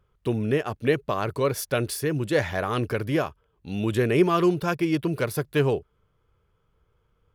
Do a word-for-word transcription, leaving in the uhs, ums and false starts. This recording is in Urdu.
تم نے اپنے پارکور اسٹنٹ سے مجھے حیران کر دیا! مجھے نہیں معلوم تھا کہ یہ تم کر سکتے ہو۔